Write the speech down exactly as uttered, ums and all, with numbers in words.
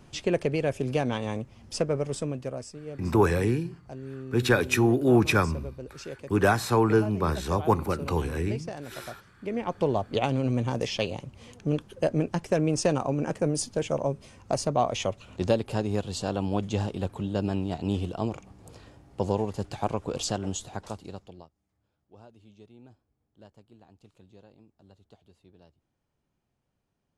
مشكلة كبيرة في الجامعة يعني بسبب الرسوم الدراسية. Tuổi ấy với chợ chu u trầm, núi đá sau lưng và gió quần quận thổi ấy. جميع الطلاب يعانون من هذا الشيء يعني من من أكثر من سنة أو من أكثر من ستة أشهر أو سبعة أشهر. لذلك هذه الرسالة موجهة إلى كل من يعنيه الأمر بضرورة التحرك وإرسال المستحقات إلى الطلاب، وهذه جريمة لا تقل عن تلك الجرائم التي تحدث في بلادنا.